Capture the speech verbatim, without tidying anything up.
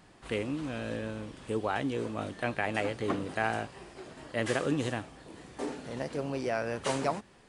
Triển uh, hiệu quả như mà trang trại này thì người ta em sẽ đáp ứng như thế nào? Thì nói chung bây giờ con giống